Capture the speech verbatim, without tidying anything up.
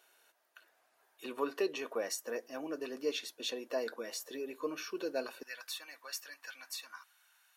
Il volteggio equestre è una delle dieci specialità equestri riconosciute dalla Federazione Equestre Internazionale.